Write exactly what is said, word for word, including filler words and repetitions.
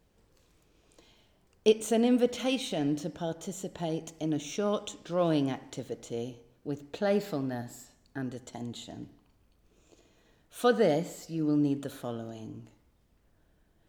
It's an invitation to participate in a short drawing activity with playfulness and attention. For this, you will need the following: